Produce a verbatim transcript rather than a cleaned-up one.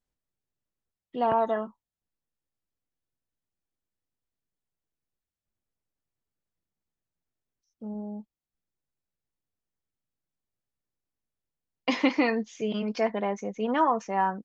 Claro, sí. Sí, muchas gracias. Y no, o sea.